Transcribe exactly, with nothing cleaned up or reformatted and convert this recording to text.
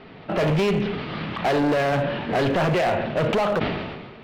تجديد التهدئة، إطلاق